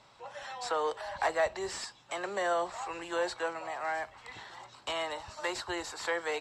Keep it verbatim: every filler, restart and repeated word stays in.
So I got this in the mail from the U S government, right? And basically it's a survey